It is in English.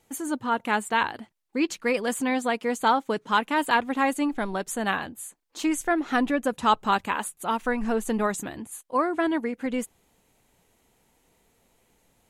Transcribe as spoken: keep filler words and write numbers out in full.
This is a podcast ad. Reach great listeners like yourself with podcast advertising from Libsyn Ads. Choose from hundreds of top podcasts offering host endorsements, or run a reproduced